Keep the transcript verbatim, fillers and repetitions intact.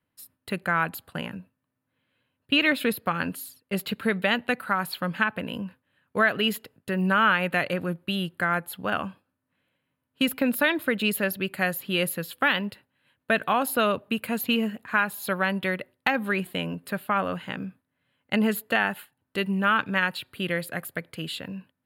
to God's plan. Peter's response is to prevent the cross from happening, or at least deny that it would be God's will. He's concerned for Jesus because he is his friend, but also because he has surrendered everything to follow him, and his death did not match Peter's expectation.